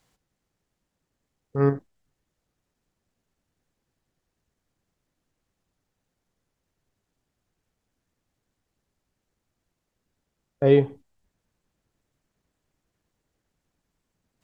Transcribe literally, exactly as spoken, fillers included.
مم. ايوه.